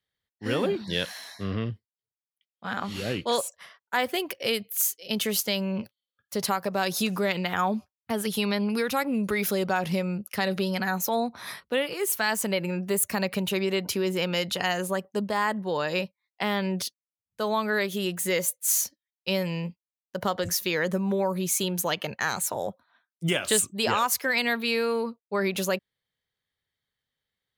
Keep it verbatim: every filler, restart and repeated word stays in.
Really? Yeah. Mm-hmm. Wow. Yikes. Well, I think it's interesting to talk about Hugh Grant now as a human. We were talking briefly about him kind of being an asshole, but it is fascinating that this kind of contributed to his image as like the bad boy. And the longer he exists in the public sphere, the more he seems like an asshole. Yes. Just the yeah. Oscar interview where he just like